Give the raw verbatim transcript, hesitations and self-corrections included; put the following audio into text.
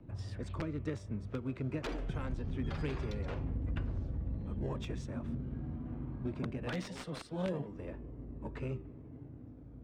It's quite a distance, but we can get transit through the freight area. But watch yourself. We can get Why is it so slow there, okay?